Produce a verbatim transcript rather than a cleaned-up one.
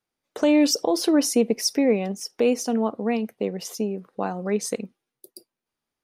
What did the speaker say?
Players also receive experience based on what rank they receive while racing.